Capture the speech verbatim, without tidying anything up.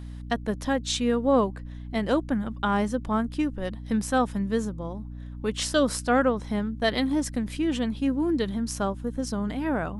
At the touch she awoke, and opened up eyes upon Cupid, himself invisible, which so startled him that in his confusion he wounded himself with his own arrow.